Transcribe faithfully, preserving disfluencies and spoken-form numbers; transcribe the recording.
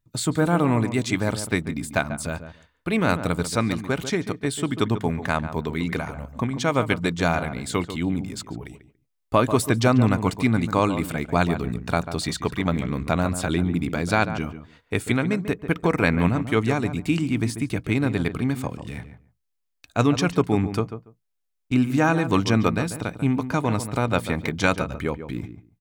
Superarono le dieci verste di distanza, prima attraversando il querceto e subito dopo un campo dove il grano cominciava a verdeggiare nei solchi umidi e scuri. Poi, costeggiando una cortina di colli fra i quali ad ogni tratto si scoprivano in lontananza lembi di paesaggio, e finalmente percorrendo un ampio viale di tigli vestiti appena delle prime foglie. Ad un certo punto, il viale, volgendo a destra, imboccava una strada fiancheggiata da pioppi.